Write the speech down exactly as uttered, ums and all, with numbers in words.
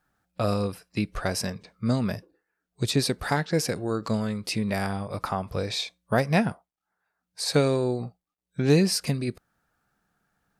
of the present moment, which is a practice that we're going to now accomplish right now. So this can be